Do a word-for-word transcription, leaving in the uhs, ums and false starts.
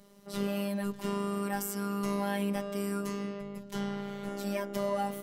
Que meu coração ainda é teu, que a tua